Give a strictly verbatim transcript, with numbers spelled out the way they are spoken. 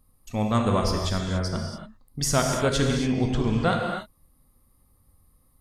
Şimdi ondan da bahsedeceğim birazdan. Bir saatlik açabildiğim oturumda